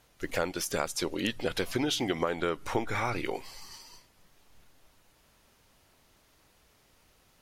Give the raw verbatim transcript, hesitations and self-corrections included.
Benannt ist der Asteroid nach der finnischen Gemeinde Punkaharju.